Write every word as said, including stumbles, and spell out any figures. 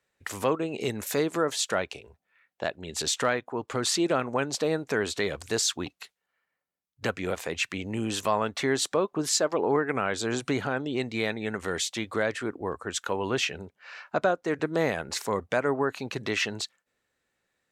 voting in favor of striking. That means a strike will proceed on Wednesday and Thursday of this week. W F H B News volunteers spoke with several organizers behind the Indiana University Graduate Workers Coalition about their demands for better working conditions